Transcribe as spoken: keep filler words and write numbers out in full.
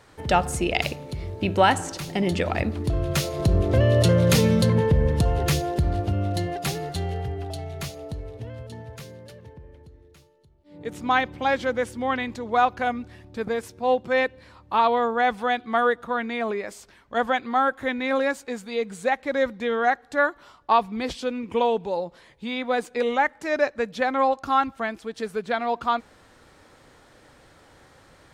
dot c a. Be blessed and enjoy. It's my pleasure this morning to welcome to this pulpit our Reverend Murray Cornelius. Reverend Murray Cornelius is the Executive Director of Mission Global. He was elected at the General Conference, which is the General Conference